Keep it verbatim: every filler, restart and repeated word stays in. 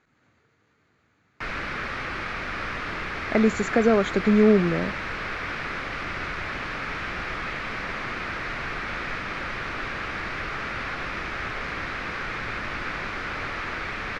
Алиса сказала, что ты не умная.